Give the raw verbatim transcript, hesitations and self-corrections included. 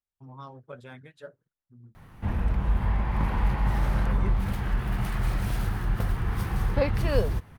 वहाँ ऊपर जाएंगे जब। हम्म, बताइए। 벨트